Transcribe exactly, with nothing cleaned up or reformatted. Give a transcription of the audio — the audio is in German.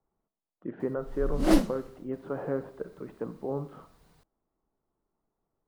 Die Finanzierung erfolgt je zur Hälfte durch den Bund